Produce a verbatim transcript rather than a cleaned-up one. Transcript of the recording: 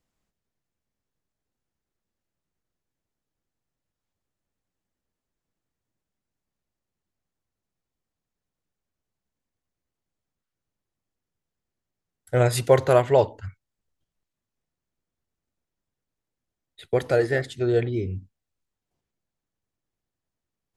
Allora si porta la flotta, si porta l'esercito di alieni.